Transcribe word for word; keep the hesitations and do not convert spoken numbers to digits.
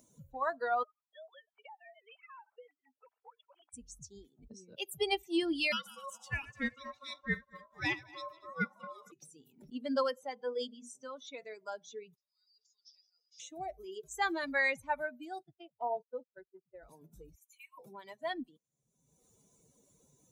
four girls still live together, and they have been since before twenty sixteen. It's been a few years even though it said the ladies still share their luxury. Shortly, some members have revealed that they also purchased their own place too, one of them being